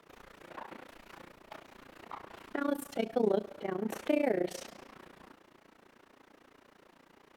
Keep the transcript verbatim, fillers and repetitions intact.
Now let's take a look downstairs.